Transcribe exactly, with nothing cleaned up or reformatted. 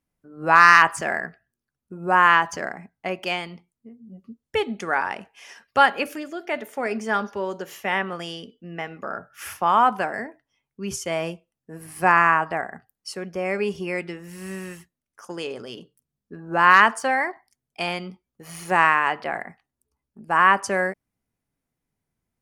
Water. Water. Again, bit dry. But if we look at, for example, the family member father, we say vader. So there we hear the v clearly. Water and vader. Water.